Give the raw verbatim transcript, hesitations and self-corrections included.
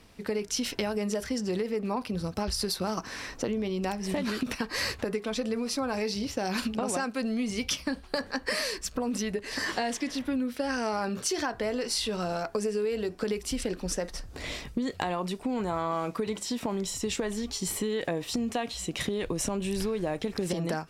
du collectif et organisatrice de l'événement qui nous en parle ce soir. Salut Mélina. Salut. T'as, t'as déclenché de l'émotion à la régie, ça a lancé oh ouais. un peu de musique. Splendide. Euh, est-ce que tu peux nous faire un petit rappel sur euh, Osezoé, le collectif et le concept ? Oui, alors du coup on est un collectif en mixité choisie qui s'est euh, Finta, qui s'est créé au sein du zoo il y a quelques Finta. années.